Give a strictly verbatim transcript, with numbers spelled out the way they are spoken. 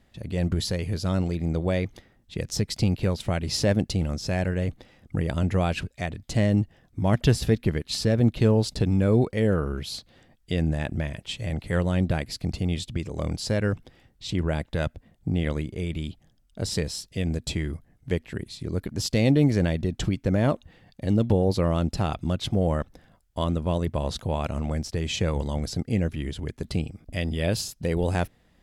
Again, Boussaint Hazan leading the way. She had sixteen kills Friday, seventeen on Saturday. Maria Andrade added ten. Marta Cvitkovic, seven kills to no errors in that match. And Caroline Dykes continues to be the lone setter. She racked up nearly eighty assists in the two victories. You look at the standings, and I did tweet them out, and the Bulls are on top. Much more on the volleyball squad on Wednesday's show, along with some interviews with the team. And yes, they will have